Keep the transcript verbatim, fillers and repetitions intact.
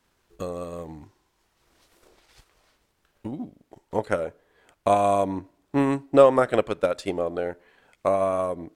Um. Ooh. Okay. Um. Hmm, no, I'm not going to put that team on there. Um.